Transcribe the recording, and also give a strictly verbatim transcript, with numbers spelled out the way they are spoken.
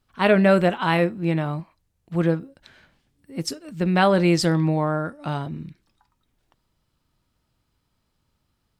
I don't know that I, you know, would have, it's, the melodies are more, um,